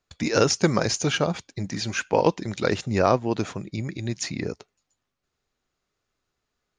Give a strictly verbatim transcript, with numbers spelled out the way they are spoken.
Die erste Meisterschaft in diesem Sport im gleichen Jahr wurde von ihm initiiert.